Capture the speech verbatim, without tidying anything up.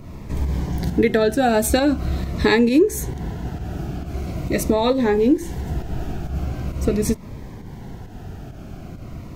And it also has a hangings, a small hangings. So this is